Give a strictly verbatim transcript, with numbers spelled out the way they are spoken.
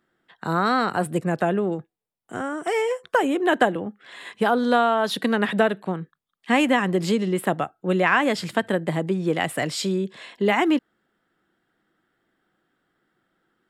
آه قصدِك نتالو. آه إيه طيب نتالو. يا الله شو كنا نحضركن. هيدا عند الجيل اللي سبق واللي عايش الفترة الذهبية لأسأل شي اللي عمل